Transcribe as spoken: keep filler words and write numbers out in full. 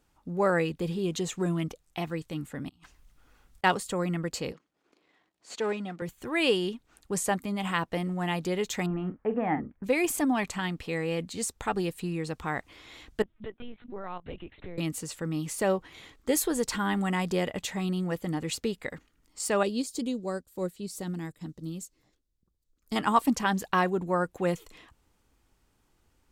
worried that he had just ruined everything for me. That was story number two. Story number three was something that happened when I did a training. Again, very similar time period, just probably a few years apart. But, but these were all big experiences for me. So this was a time when I did a training with another speaker. So I used to do work for a few seminar companies. And oftentimes I would work with